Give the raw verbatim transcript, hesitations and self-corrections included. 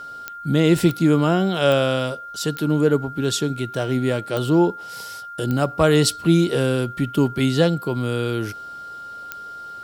Mais effectivement, euh, cette nouvelle population qui est arrivée à Cazaux euh, n'a pas l'esprit euh, plutôt paysan comme... Euh,